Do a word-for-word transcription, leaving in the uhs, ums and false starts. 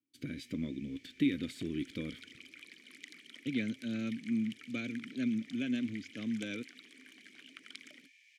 ezt a magnót. Tiéd a szó, Viktor. Igen, bár nem, le nem húztam, de